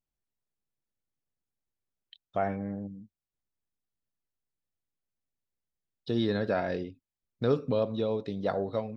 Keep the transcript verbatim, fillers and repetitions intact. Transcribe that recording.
Toàn chi gì nữa trời, nước bơm vô tiền dầu không.